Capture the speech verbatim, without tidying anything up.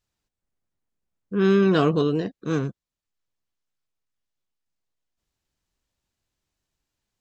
うーん、なるほどね。うん。